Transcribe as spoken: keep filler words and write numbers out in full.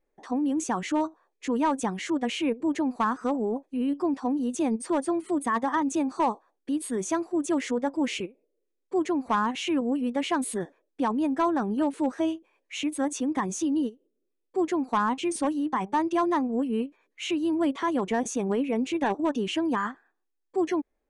同名小说，主要讲述的是步仲华和吴于共同一件错综复杂的案件后，彼此相互救赎的故事。步仲华是吴瑜的上司，表面高冷又腹黑，实则情感细腻。步仲华之所以百般刁难吴瑜，是因为他有着鲜为人知的卧底生涯。步仲